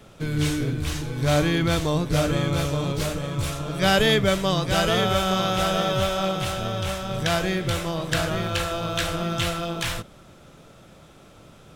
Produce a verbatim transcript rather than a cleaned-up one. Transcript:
غریب مادرم غریب مادرم غریب مادرم